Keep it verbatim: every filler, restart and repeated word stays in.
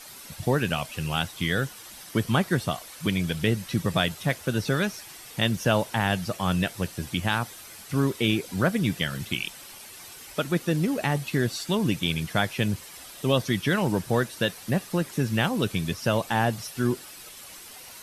port adoption last year, with Microsoft winning the bid to provide tech for the service and sell ads on Netflix's behalf through a revenue guarantee. But with the new ad tier slowly gaining traction, the Wall Street Journal reports that Netflix is now looking to sell ads through